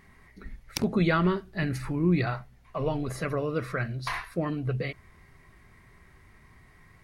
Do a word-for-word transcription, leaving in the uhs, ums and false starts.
Fukuyama and Furuya, along with several other friends, formed the band.